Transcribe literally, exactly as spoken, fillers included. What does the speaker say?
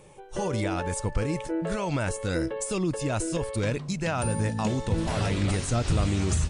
Horia a descoperit Growmaster, soluția software ideală de autofal. Ai înghețat la minus